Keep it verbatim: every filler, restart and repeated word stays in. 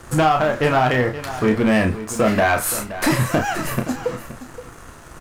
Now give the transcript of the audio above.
No, you're not here. Sleeping in. Sundas.